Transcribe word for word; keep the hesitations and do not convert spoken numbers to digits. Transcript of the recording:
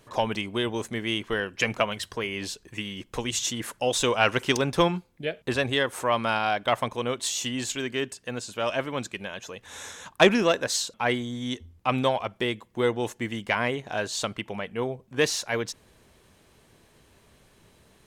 comedy werewolf movie where Jim Cummings plays the police chief. Also, uh, Ricky Lindholm yep. is in here from uh, Garfunkel Notes. She's really good in this as well. Everyone's good in it, actually. I really like this. I am not a big werewolf movie guy, as some people might know. This, I would